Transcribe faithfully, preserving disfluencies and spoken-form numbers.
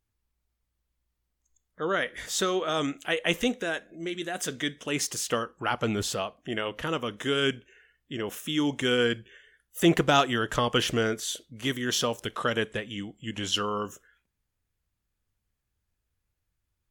All right. So um, I, I think that maybe that's a good place to start wrapping this up. You know, kind of a good, you know, feel good, think about your accomplishments, give yourself the credit that you, you deserve.